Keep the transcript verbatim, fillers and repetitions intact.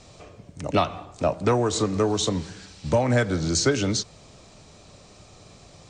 No. None. No. There were some. There were some boneheaded decisions.